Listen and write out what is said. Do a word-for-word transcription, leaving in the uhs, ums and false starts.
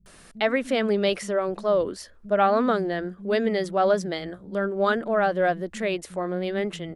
Every family makes their own clothes, but all among them, women as well as men, learn one or other of the trades formerly mentioned.